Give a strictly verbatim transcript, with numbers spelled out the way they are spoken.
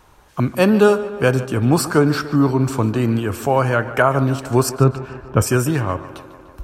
Am Ende werdet ihr Muskeln spüren, von denen ihr vorher gar nicht wusstet, dass ihr sie habt.